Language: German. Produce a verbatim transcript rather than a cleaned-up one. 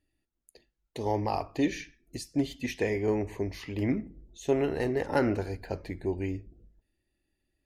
Traumatisch ist nicht die Steigerung von schlimm, sondern eine andere Kategorie.